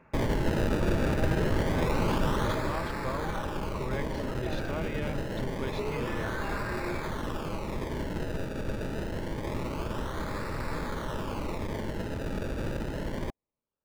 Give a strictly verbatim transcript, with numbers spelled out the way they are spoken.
Fastbow, correct Wisteria to Wisteria.